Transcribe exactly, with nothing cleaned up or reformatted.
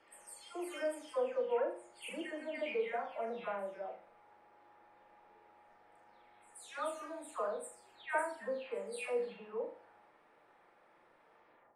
So students, first of all, represent the data on a bar graph. Now students, first, start with cell H zero.